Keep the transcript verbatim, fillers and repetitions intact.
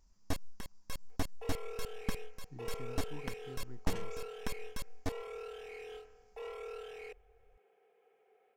Литература первый класс.